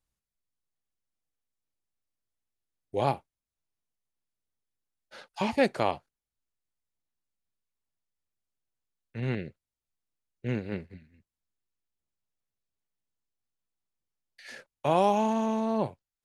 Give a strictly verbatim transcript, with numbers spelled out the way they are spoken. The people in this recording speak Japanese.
わ。パフェか。うん。うんうんうんうん。ああ。